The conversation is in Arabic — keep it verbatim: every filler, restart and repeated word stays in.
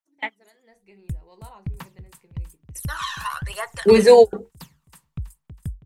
بتاعت زمان ناس جميلة، والله العظيم بجد ناس جميلة جدا وذوق.